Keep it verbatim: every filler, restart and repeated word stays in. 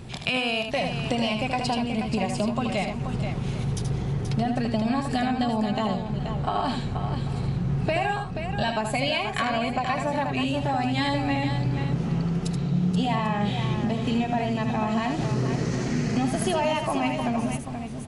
Eh, eh, tenía que cachar mi respiración porque ya entre tengo unas ganas de vomitar. Oh, oh. Pero la pasé bien. Ahora voy para casa rapidito a bañarme y a vestirme para ir a trabajar. No sé si vaya a comer porque no sé.